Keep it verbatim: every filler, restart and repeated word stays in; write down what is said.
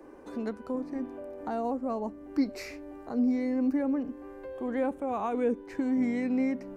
can never go in. I also have a beach and healing impairment, so therefore I will chew hearing aid.